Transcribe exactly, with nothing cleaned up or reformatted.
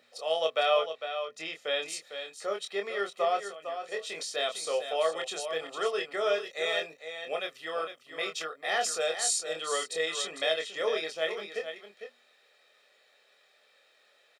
It's all about, all about defense. defense. Coach, give me Coach, your thoughts your on thoughts your pitching staff pitching so far, so which has been, which really, has been good, really good. And, and one of your, one of your major, major assets, assets in the rotation, Maddox Joey, is not even pitching.